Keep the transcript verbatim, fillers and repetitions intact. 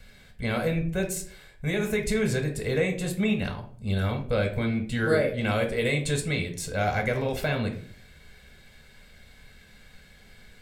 You know, and that's and the other thing too is that it it ain't just me now. You know, like when you're right. you know it, it ain't just me. It's uh, I got a little family.